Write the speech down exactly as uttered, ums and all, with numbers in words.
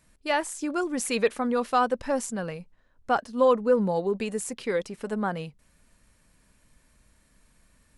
Yes, you will receive it from your father personally, but Lord Wilmore will be the security for the money.